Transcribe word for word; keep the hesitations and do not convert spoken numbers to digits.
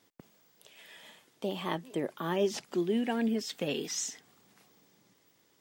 They have their eyes glued on his face.